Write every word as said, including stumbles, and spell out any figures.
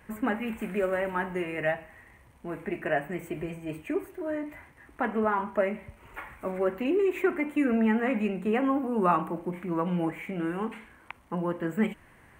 Смотрите, белая Мадейра вот прекрасно себя здесь чувствует под лампой. Вот, и еще какие у меня новинки. Я новую лампу купила, мощную. Вот, значит,